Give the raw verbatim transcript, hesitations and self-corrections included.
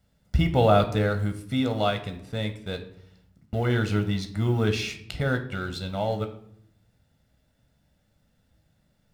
people out there who feel like and think that lawyers are these ghoulish characters and all the